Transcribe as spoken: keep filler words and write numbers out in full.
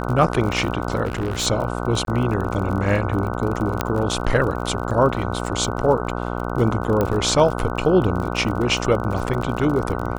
Nothing, she declared to herself, was meaner than a man who would go to a girl's parents or guardians for support, when the girl herself had told him that she wished to have nothing to do with him.